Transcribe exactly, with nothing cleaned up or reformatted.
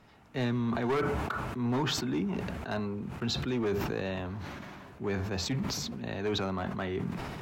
Um, I work mostly and principally with um, with uh, students. Uh, those are my, my